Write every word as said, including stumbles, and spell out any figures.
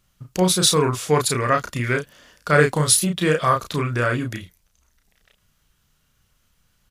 posesorul forțelor active care constituie actul de a iubi.